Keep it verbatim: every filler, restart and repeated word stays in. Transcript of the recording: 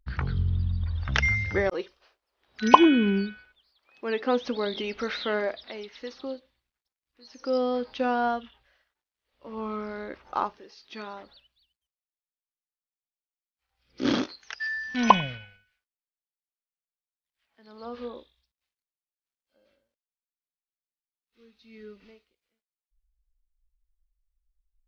Rarely. Mm. When it comes to work, do you prefer a physical physical job or office job? Hmm. And a local, uh, would you make